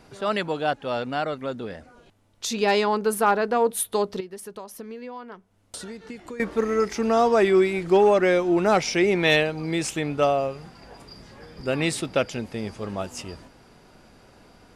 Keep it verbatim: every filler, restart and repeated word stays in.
Se oni bogatuju, a narod gladuje. Čija je onda zarada od sto trideset osam miliona? Svi ti koji proračunavaju i govore u naše ime, mislim da, da nisu tačne te informacije.